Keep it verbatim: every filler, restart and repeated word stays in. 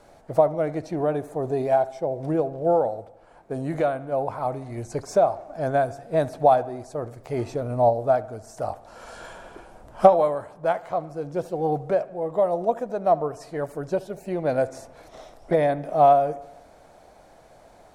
If I'm going to get you ready for the actual real world, then you got to know how to use Excel. And that's hence why the certification and all of that good stuff. However, that comes in just a little bit. We're going to look at the numbers here for just a few minutes. And uh,